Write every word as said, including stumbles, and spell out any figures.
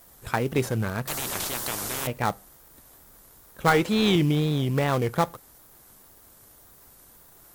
ไขปริศนาคดีอาชญากรรมได้ครับใครที่มีแมวเนี่ยครับ